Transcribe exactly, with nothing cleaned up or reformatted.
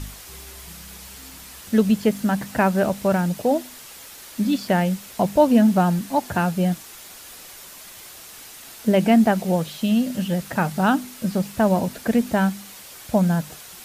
Lubicie smak kawy o poranku? Dzisiaj opowiem Wam o kawie. Legenda głosi, że kawa została odkryta ponad